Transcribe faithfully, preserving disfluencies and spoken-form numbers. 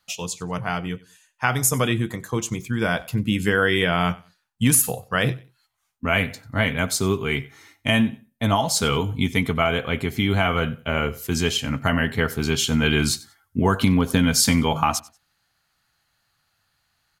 specialist or what have you. Having somebody who can coach me through that can be very uh, useful, right? Right, right, absolutely. And and also you think about it, like if you have a, a physician, a primary care physician that is working within a single hospital,